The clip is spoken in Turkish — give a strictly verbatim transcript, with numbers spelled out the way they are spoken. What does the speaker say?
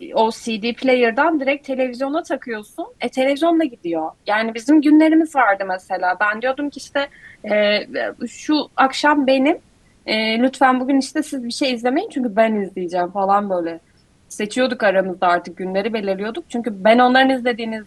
o C D player'dan direkt televizyona takıyorsun. E televizyonda gidiyor. Yani bizim günlerimiz vardı mesela. Ben diyordum ki işte e, şu akşam benim. E, lütfen bugün işte siz bir şey izlemeyin çünkü ben izleyeceğim falan böyle. Seçiyorduk aramızda artık günleri belirliyorduk. Çünkü ben onların izlediğini